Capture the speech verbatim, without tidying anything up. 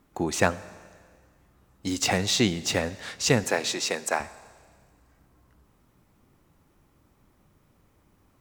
故乡，以前是以前，现在是现在。